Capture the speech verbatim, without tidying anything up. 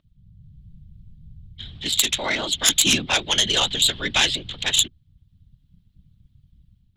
This tutorial is brought to you by one of the authors of Revising Professional.